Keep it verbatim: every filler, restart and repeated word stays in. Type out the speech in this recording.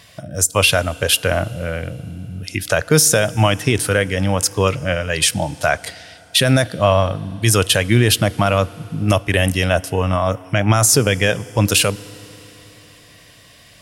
Ezt vasárnap este hívták össze, majd hétfő reggel nyolckor le is mondták. És ennek a bizottsági ülésnek már a napirendjén lett volna, meg már szövege, pontosabb